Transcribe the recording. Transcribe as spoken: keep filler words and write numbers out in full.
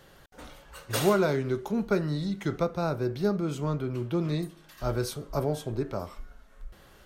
Voilà une compagnie que papa avait bien besoin de nous donner avant son départ.